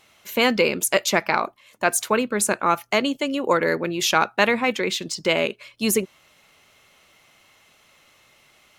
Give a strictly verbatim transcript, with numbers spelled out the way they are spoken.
FanDames at checkout. That's twenty percent off anything you order when you shop Better Hydration today using